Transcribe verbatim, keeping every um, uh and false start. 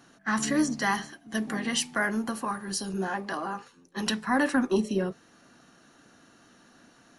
After his death, the British burned the fortress of Magdala and departed from Ethiopia.